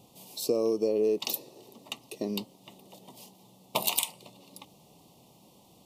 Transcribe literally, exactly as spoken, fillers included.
so that it can